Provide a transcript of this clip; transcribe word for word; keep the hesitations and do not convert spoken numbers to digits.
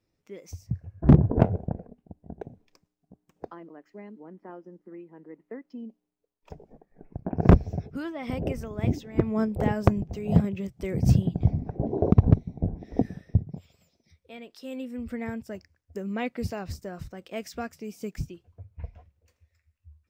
this. I'm LexRam one thousand three hundred thirteen. Who the heck is LexRam one thousand three hundred thirteen? And it can't even pronounce like the Microsoft stuff, like Xbox three sixty.